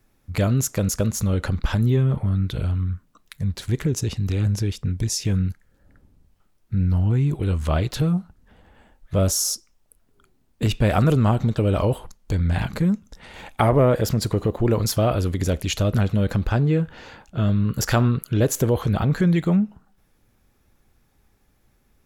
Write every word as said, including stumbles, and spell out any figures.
ganz, ganz, ganz neue Kampagne und ähm, entwickelt sich in der Hinsicht ein bisschen neu oder weiter, was ich bei anderen Marken mittlerweile auch bemerke. Aber erstmal zu Coca-Cola, und zwar, also wie gesagt, die starten halt neue Kampagne. Ähm, es kam letzte Woche eine Ankündigung.